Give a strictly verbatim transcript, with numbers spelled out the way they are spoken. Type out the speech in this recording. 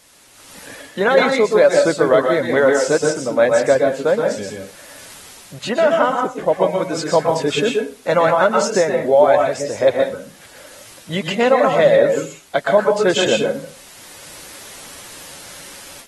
You know, you talk about Super Rugby and where it sits in the landscape of things. Yeah. Do you know half the problem with this competition? And I understand why it has to happen. You cannot have a competition